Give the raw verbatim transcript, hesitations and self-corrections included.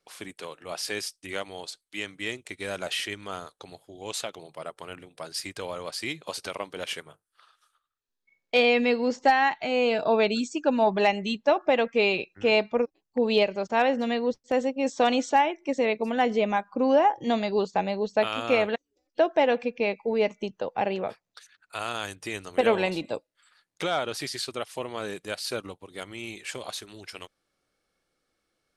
frito, ¿lo haces, digamos, bien, bien, que queda la yema como jugosa, como para ponerle un pancito o algo así? ¿O se te rompe la yema? Eh, me gusta eh, Oberisi como blandito, pero que ¿Mm? quede por cubierto, ¿sabes? No me gusta ese que es Sunny Side, que se ve como la yema cruda, no me gusta. Me gusta que quede Ah, blandito, pero que quede cubiertito arriba, ah, entiendo, mirá pero vos. blandito. Claro, sí, sí, es otra forma de, de hacerlo, porque a mí, yo hace mucho no